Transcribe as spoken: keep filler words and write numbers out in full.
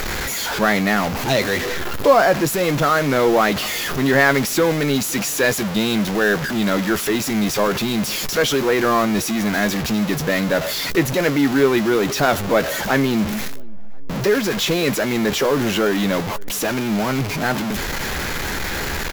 right now. I agree. But at the same time, though, like, when you're having so many successive games where, you know, you're facing these hard teams, especially later on in the season as your team gets banged up, it's going to be really, really tough. But, I mean, there's a chance. I mean, the Chargers are, you know, seven and one after the